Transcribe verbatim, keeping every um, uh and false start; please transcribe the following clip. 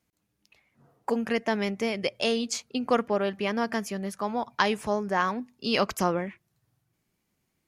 Concretamente, The Edge incorporó el piano a canciones como "I Fall Down" y "October".